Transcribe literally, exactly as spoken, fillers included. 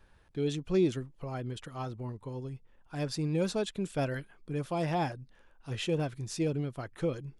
"Do as you please," replied Mister Osborne coldly. "I have seen no such Confederate, but if I had, I should have concealed him if I could."